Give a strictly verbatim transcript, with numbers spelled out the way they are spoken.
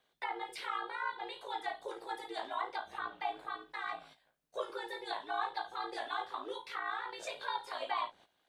แต่มันช้ามากมันไม่ควรจะคุณควรจะเดือดร้อนกับความเป็นความตายคุณควรจะเดือดร้อนกับความเดือดร้อนของลูกค้าไม่ใช่เพิกเฉยแบบ